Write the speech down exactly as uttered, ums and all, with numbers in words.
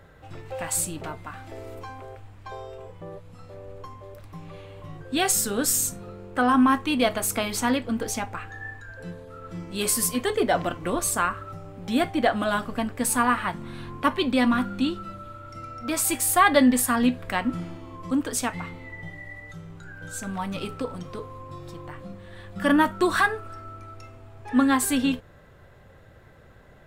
Kasih Bapa. Yesus telah mati di atas kayu salib untuk siapa? Yesus itu tidak berdosa, dia tidak melakukan kesalahan, tapi dia mati, dia siksa dan disalibkan untuk siapa? Semuanya itu untuk kita. Karena Tuhan mengasihi